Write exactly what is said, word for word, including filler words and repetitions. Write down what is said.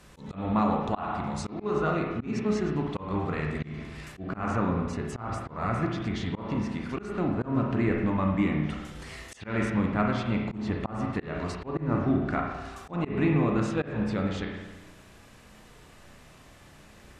da mu malo platimo za ulaz, ali nismo se zbog toga uvredili. Ukazalo nam se carstvo različitih životinjskih vrsta u veoma prijatnom ambijentu. Sreli smo i tadašnje kuće pazitelja, gospodina Vuka. On je brinuo da sve funkcioniše.